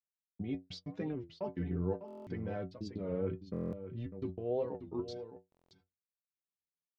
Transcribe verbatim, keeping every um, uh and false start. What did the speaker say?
mean something of value here, or something that is, uh, is uh, usable or